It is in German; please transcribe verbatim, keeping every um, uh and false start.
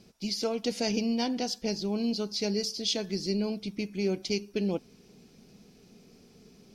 Dies sollte verhindern, dass Personen sozialistischer Gesinnung die Bibliothek benutzen.